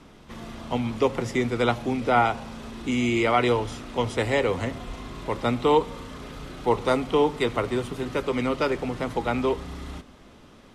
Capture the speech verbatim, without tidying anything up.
a un, dos presidentes de la Junta y a varios consejeros, ¿eh? Por tanto, por tanto, que el Partido Socialista tome nota de cómo está enfocando